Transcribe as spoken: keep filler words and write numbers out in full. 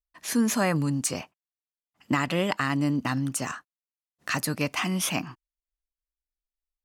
순서의 문제, 나를 아는 남자, 가족의 탄생.